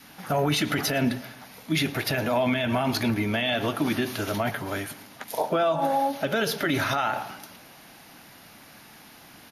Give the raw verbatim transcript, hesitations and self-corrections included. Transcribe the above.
Oh, we should pretend, we should pretend, oh man, Mom's going to be mad. Look what we did to the microwave. Well, I bet it's pretty hot.